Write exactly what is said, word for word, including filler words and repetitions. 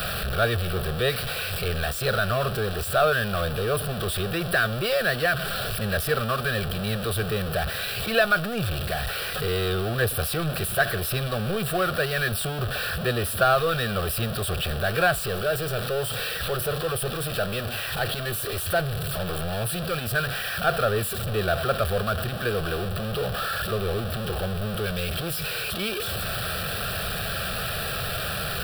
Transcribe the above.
Radio Jicotepec, en la Sierra Norte del estado, en el noventa y dos punto siete, y también allá en la Sierra Norte en el quinientos setenta. Y La Magnífica, eh, una estación que está creciendo muy fuerte allá en el sur del estado, en el novecientos ochenta. Gracias, gracias a todos por estar con nosotros y también a quienes están o nos, nos sintonizan a través de la plataforma doble u doble u doble u punto lo de hoy punto com punto m x y